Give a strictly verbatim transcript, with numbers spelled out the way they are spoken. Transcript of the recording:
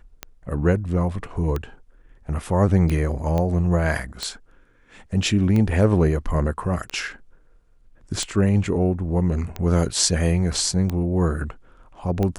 a red velvet hood, and a farthingale all in rags, and she leaned heavily upon a crutch. The strange old woman, without saying a single word, hobbled